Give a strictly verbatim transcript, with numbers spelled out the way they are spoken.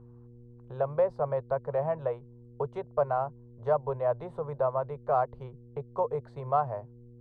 ਲੰਬੇ ਸਮੇਂ ਤੱਕ ਰਹਿਣ ਲਈ ਉਚਿਤ ਪਨਾਹ ਜਾਂ ਬੁਨਿਆਦੀ ਸੁਵਿਧਾਵਾਂ ਦੀ ਘਾਟ ਹੀ ਇੱਕੋ ਇੱਕ ਸੀਮਾ ਹੈ।